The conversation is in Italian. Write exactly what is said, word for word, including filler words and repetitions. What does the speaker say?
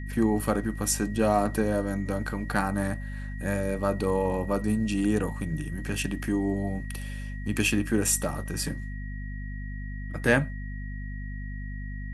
più, fare più passeggiate, avendo anche un cane, eh, vado, vado in giro, quindi mi piace di più, mi piace di più l'estate, sì. A te?